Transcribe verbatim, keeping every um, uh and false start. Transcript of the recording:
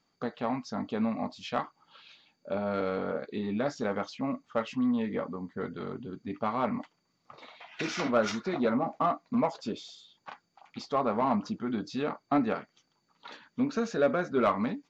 P A C quarante, c'est un canon anti-char. Euh, et là, c'est la version Fallschirmjäger, donc euh, de, de, des paras allemands. Et puis, on va ajouter également un mortier, histoire d'avoir un petit peu de tir indirect. Donc ça, c'est la base de l'armée.